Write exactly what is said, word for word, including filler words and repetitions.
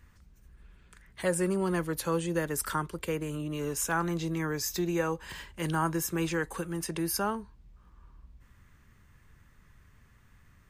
Has anyone ever told you that it's complicated and you need a sound engineer, a studio, and all this major equipment to do so?